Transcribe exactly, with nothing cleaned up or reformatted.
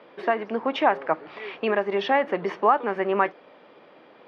усадебных участков. Им разрешается бесплатно занимать